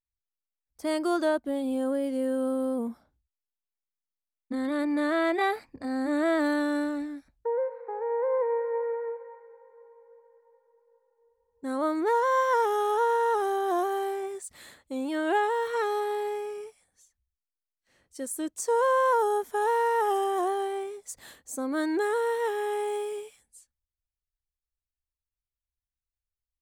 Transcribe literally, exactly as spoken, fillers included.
Tangled up in here with you. Na na na na na. Now I'm lost in your eyes. Just the two of us. Summer night.